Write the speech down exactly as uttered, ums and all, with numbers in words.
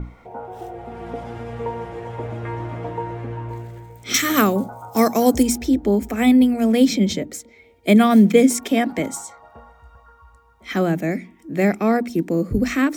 How are all these people finding relationships and on this campus? However, there are people who have